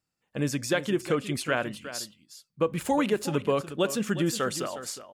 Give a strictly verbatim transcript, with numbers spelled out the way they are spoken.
and his executive coaching strategies. But before we get to the book, let's introduce ourselves.